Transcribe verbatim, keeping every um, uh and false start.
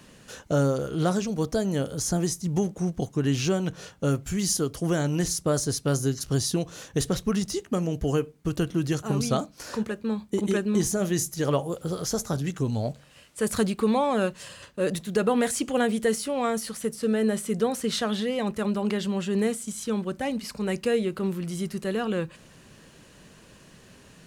Euh, la région Bretagne s'investit beaucoup pour que les jeunes euh, puissent trouver un espace, espace d'expression, espace politique même, on pourrait peut-être le dire comme ah oui, ça. Complètement, et, complètement. Et, et s'investir. Alors, ça se traduit comment ? Ça se traduit comment ? euh, euh, Tout d'abord, merci pour l'invitation hein, sur cette semaine assez dense et chargée en termes d'engagement jeunesse ici en Bretagne, puisqu'on accueille, comme vous le disiez tout à l'heure, le...